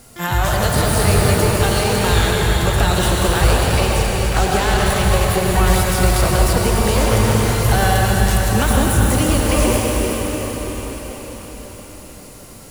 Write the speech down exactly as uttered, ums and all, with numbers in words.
En dat is ook de reden dat ik alleen maar bepaalde chocola eet. Al jaren geen bacon, Mars, niks, al dat soort dingen meer. Uh, maar goed, drie en één.